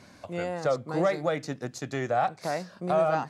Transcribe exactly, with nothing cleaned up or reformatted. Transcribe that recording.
Yeah, so great way to, to do that. Okay, move um, that.